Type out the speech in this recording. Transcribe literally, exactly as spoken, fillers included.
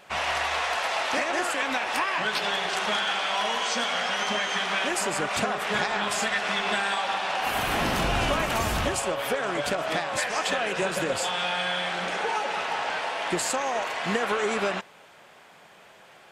This in the half. This is a tough pass. Right on. This is a very tough pass. Watch how he does this. Gasol never even